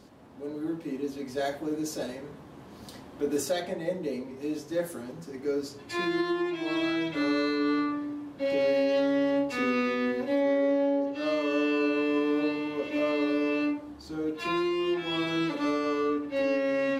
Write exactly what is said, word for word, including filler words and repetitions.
when we repeat is exactly the same, but the second ending is different. It goes two, one, oh, three, two, three, oh, oh. So two, one, oh, three,